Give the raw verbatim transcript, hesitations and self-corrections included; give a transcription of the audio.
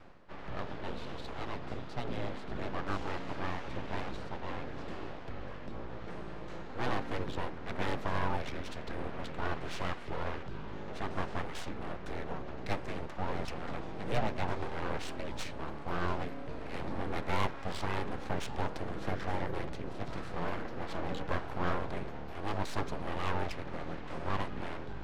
and it continues to be the number of threat to us today. One of the things that the grandfathers used to do was go on the shop floor, jump up on the seatbelt table, get the employees around, and give a government hour speech on quality. And when my dad designed the first built-in refrigerator in nineteen fifty-four, it was always about quality, and that was something that I always remembered, and what it meant.